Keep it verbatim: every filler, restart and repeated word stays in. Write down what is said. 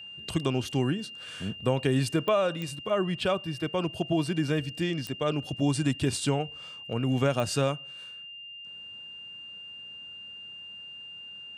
trucs dans nos stories. Mmh. Donc, n'hésitez pas, n'hésitez pas à reach out, n'hésitez pas à nous proposer des invités, n'hésitez pas à nous proposer des questions. On est ouvert à ça.